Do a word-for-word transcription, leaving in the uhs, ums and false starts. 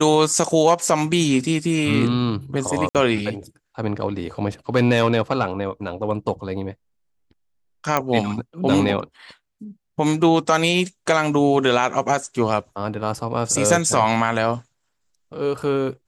ดูสคูออฟซอมบี้ที่ที่อืมเป็นอ๋อซีรีส์เกาหลีถ้าเป็นถ้าเป็นเกาหลีเขาไม่เขาเป็นแนวแนวฝรั่งแนวหนังตะวันตกอะไรอย่างงี้ไหมครับผมแนวผมหนังแนวผมดูตอนนี้กำลังดู The Last of Us อยู่ครับอ่า The Last of Us เออซีซั่นใช่ สองมาแล้วเออคือ